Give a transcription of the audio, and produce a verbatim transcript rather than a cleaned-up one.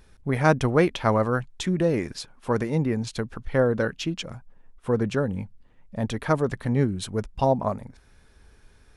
We had to wait, however, two days for the Indians to prepare their chicha for the journey and to cover the canoes with palm awnings.